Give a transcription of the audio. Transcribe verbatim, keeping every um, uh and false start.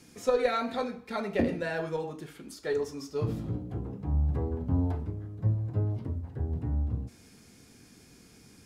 So yeah, I'm kind of kind of getting there with all the different scales and stuff.